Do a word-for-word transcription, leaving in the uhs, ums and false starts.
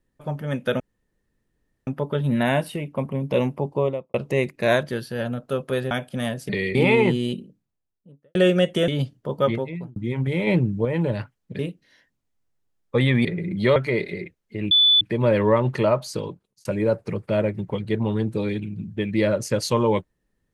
complementar un un poco el gimnasio y complementar un poco la parte de cardio, o sea, no todo puede ser máquina así. Bien, Y, y le voy metiendo ahí, poco a bien, poco, bien, bien, buena. ¿sí? Oye, bien, yo que eh, el tema de run clubs o salir a trotar en cualquier momento del, del día, sea solo o